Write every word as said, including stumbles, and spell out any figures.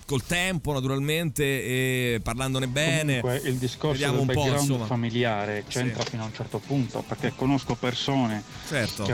col tempo naturalmente e parlandone bene. Comunque il discorso del background familiare c'entra sì. fino a un certo punto, perché conosco persone certo. che